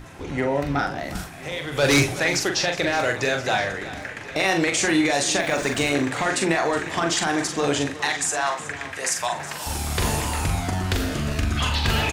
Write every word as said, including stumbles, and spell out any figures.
your mind. Hey everybody, thanks for checking out our Dev Diary. And make sure you guys check out the game Cartoon Network Punch Time Explosion X L this fall.